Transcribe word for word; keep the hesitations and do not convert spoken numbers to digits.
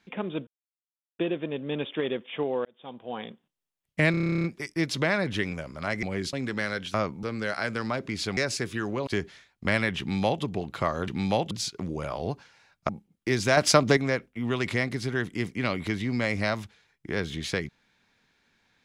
becomes a bit of an administrative chore at some point. And it's managing them, and I get ways to manage uh, them. There, I, there might be some. Yes, if you're willing to manage multiple cards, multiple well, uh, is that something that you really can consider? If, if you know, because you may have, as you say,